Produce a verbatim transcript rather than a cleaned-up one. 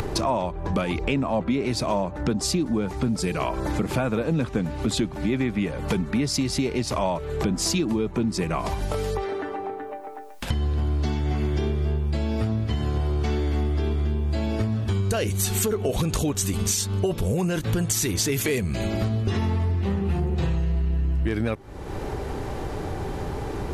A by n a b s a punt co punt z a. Vir verdere inligting besoek w w w punt b c c s a punt co punt z a. Tyd vir oggendgodsdiens op honderd punt ses F M. Weer